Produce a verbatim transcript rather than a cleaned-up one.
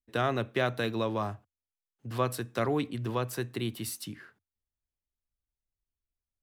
Иоанна пятая глава, двадцать второй и двадцать третий стих.